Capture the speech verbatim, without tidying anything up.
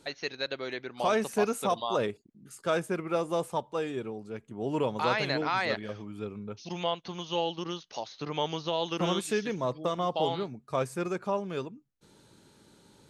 Kayseri'de de böyle bir mantı Kayseri pastırma. Supply. Kayseri biraz daha supply yeri olacak gibi olur ama zaten aynen, yol aynen. üzerinde. Kuru mantımızı alırız, pastırmamızı alırız. Sana bir şey diyeyim mi? Hatta ne yapalım biliyor musun? Kayseri'de kalmayalım.